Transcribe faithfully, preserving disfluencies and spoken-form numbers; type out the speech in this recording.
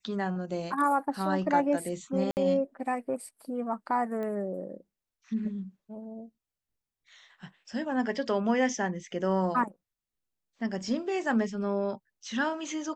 きなので、ああ、私可も愛クかラっゲた好ですね。き、クラゲ好き、わかる。うんえーあ、そういえばなんかちょっと思い出したんですけど、はい。なんかジンベエザメ、その、美ら海水族